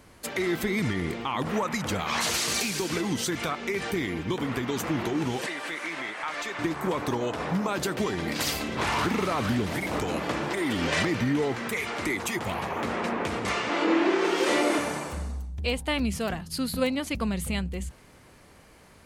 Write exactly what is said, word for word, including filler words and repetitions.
F M Aguadilla y W Z E T noventa y dos punto uno F M H D cuatro Mayagüez. Radio Grito, el medio que te lleva. Esta emisora, sus dueños y comerciantes